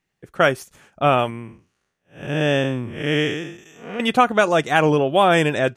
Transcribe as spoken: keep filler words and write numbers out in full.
of Christ. Um, and when you talk about like add a little wine and add